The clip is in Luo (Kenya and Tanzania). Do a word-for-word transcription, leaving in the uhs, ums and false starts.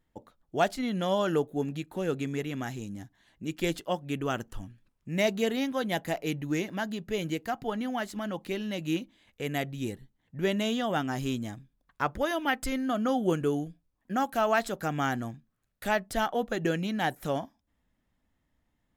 Wachni noolo kuomgi koyo gi mirima ahinya, nikech ok gidwar tho. Ne giringo nyaka e dwe ma gipenje kapo ni wach manokelnegi en adier. Dwe ne iye owang' ahinya. Apuoyo matin no nowuondou. Nokawacho kamano, kata obedo ni natho,